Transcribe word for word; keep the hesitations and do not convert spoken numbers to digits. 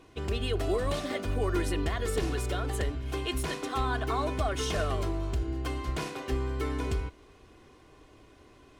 Media World Headquarters in Madison, Wisconsin, it's the Todd Alba Show.